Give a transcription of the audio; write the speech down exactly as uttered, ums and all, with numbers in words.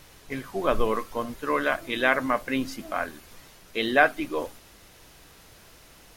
El jugador controla el arma principal, el látigo.